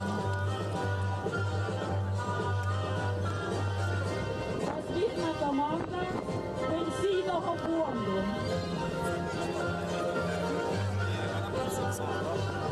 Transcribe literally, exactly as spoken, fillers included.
Збірна команда Пенсійного фонду.